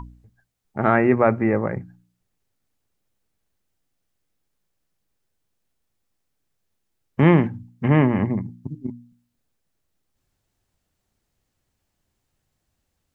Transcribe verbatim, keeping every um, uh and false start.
हाँ ये बात भी है भाई। हम्म हम्म हम्म, हम्म।